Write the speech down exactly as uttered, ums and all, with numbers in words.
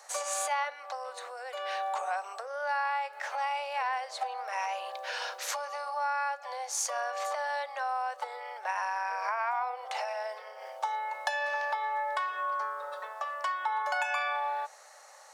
Disassembled would crumble like clay as we made for the wildness of the northern mountains.